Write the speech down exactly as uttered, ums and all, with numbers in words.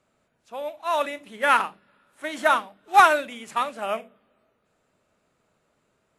从奥林匹亚飞向万里长城。